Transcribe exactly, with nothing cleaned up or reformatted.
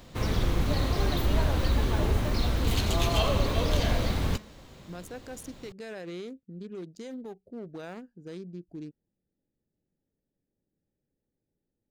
Masaka City Gallery ndilo jengo kubwa zaidi kuliko